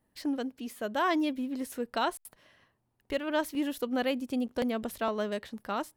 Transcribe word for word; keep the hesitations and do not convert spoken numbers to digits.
One Piece, да, они объявили свой каст. Первый раз вижу, чтобы на Reddit никто не обосрал лайв-экшн каст.